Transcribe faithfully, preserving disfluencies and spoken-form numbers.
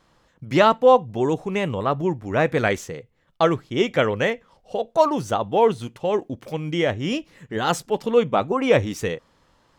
ব্যাপক বৰষুণে নলাবোৰ বুৰাই পেলাইছে আৰু সেইকাৰণে সকলো জাবৰ-জোঁথৰ ওফন্দি আহি ৰাজপথলৈ বাগৰি আহিছে।